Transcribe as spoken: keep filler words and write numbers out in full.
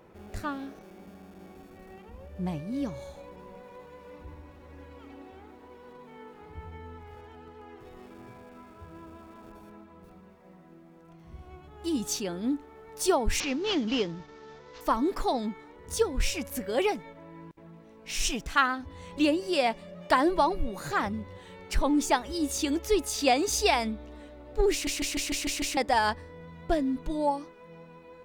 他没有。疫情就是命令，防控就是责任。是他连夜赶往武汉，冲向疫情最前线，不舍的奔波。